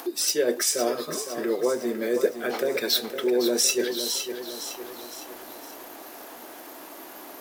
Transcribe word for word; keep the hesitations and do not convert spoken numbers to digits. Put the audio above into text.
Cyaxare, le roi des Mèdes, attaque à son tour l'Assyrie.